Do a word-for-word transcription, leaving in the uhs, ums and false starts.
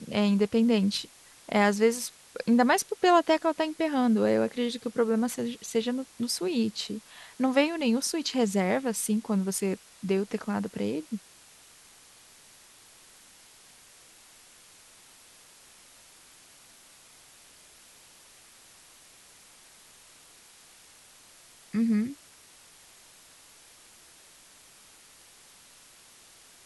É independente. É, às vezes, ainda mais p pela tecla estar emperrando, eu acredito que o problema sej seja no no switch. Não veio nenhum switch reserva, assim, quando você deu o teclado pra ele? Uhum.